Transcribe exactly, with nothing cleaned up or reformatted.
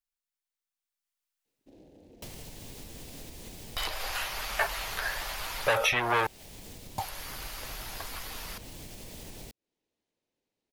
But you will